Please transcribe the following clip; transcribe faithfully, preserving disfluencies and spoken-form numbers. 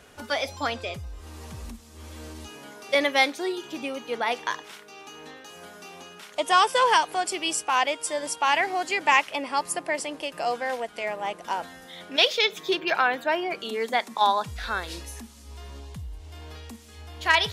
but it's pointed. Then eventually you can do with your leg up. It's also helpful to be spotted, so the spotter holds your back and helps the person kick over with their leg up. Make sure to keep your arms by your ears at all times. Try to